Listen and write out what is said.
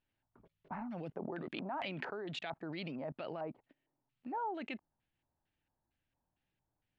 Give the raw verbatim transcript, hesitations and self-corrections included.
I don't know what the word would be, not encouraged after reading it, but like, no, like it's